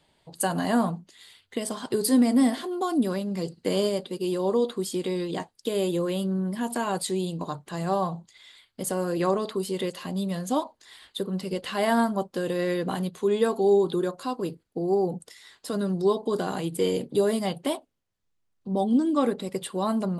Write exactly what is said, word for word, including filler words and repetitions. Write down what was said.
없잖아요. 그래서 하- 요즘에는 한 번 여행 갈 때 되게 여러 도시를 얕게 여행하자 주의인 것 같아요. 그래서 여러 도시를 다니면서 조금 되게 다양한 것들을 많이 보려고 노력하고 있고, 저는 무엇보다 이제 여행할 때 먹는 거를 되게 좋아한단